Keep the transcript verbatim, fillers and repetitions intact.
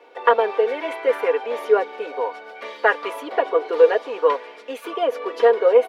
a mantener este servicio activo. Participa con tu donativo y sigue escuchando este